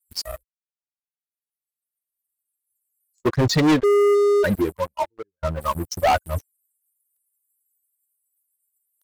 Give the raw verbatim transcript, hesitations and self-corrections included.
We'll continue the idea going all the way around, and I'll meet you back. And I'll